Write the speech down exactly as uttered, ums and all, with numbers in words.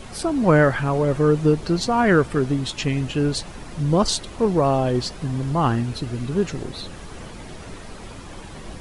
Somewhere, however, the desire for these changes must arise in the minds of individuals.